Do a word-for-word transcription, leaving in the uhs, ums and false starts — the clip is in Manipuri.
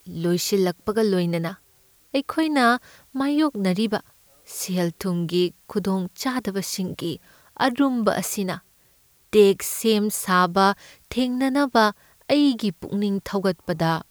ꯂꯣꯏꯁꯤꯜꯂꯛꯄꯒ ꯂꯣꯏꯅꯅ, ꯑꯩꯈꯣꯏꯅ ꯃꯥꯌꯣꯛꯅꯔꯤꯕ ꯁꯦꯜ ꯊꯨꯝꯒꯤ ꯈꯨꯗꯣꯡꯆꯥꯗꯕꯁꯤꯡꯒꯤ ꯑꯔꯨꯝꯕ ꯑꯁꯤꯅ ꯇꯦꯛꯁ ꯁꯦꯝ ꯁꯥꯕ ꯊꯦꯡꯅꯅꯕ ꯑꯩꯒꯤ ꯄꯨꯛꯅꯤꯡ ꯊꯧꯒꯠꯄꯗ